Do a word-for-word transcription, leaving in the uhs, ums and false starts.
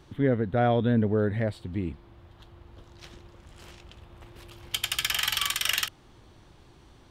if we have it dialed in to where it has to be.